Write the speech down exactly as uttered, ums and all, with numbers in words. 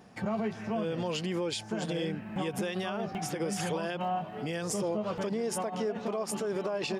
możliwość później jedzenia. Z tego jest chleb, mięso. To nie jest takie proste, wydaje się,